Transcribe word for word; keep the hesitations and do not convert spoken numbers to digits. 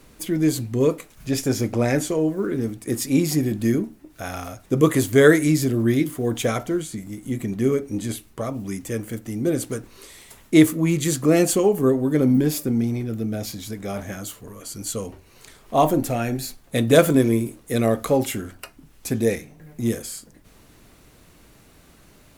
through this book just as a glance over. It's easy to do. Uh, the book is very easy to read, four chapters. You, you can do it in just probably ten, fifteen minutes. But if we just glance over it, we're going to miss the meaning of the message that God has for us. And so oftentimes, and definitely in our culture today, yes,